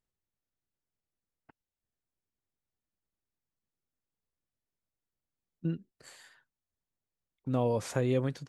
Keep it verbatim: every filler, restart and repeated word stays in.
Hum, Nossa, aí é muito